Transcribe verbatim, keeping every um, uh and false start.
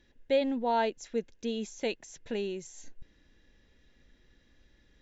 Bin white with D six, please.